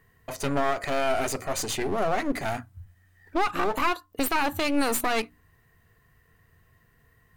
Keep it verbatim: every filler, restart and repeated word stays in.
to mark her as a prostitute. Well, Anchor. What? How, how is that a thing that's like